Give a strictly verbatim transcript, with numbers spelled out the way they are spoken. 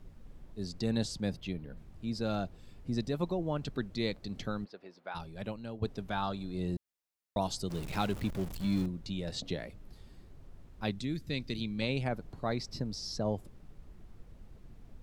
is Dennis Smith Junior He's a he's a difficult one to predict in terms of his value. I don't know what the value is across the league. How do people view D S J? I do think that he may have priced himself